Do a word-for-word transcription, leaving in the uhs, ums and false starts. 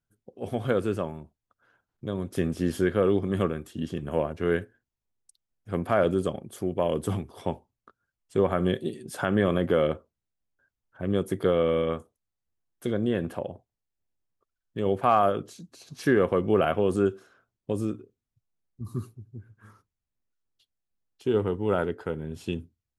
我会有这种那种紧急时刻，如果没有人提醒的话，就会很怕有这种出包的状况，所以我还没还没有那个还没有这个这个念头，因为我怕去去了回不来，或者是或是去了回不来的可能性。